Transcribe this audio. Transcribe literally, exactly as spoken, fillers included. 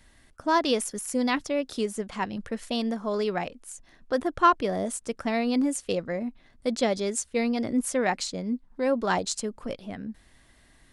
Claudius was soon after accused of having profaned the holy rites, but the populace, declaring in his favor, the judges, fearing an insurrection, were obliged to acquit him.